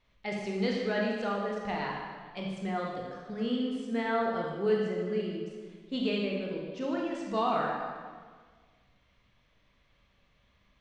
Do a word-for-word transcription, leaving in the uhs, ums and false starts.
As soon as Ruddy saw this path and smelled the clean smell of woods and leaves, he gave a little joyous bark.